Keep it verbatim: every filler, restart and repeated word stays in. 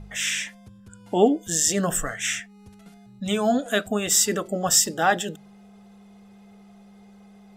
ou Xenofresh. Lyon é conhecida como a cidade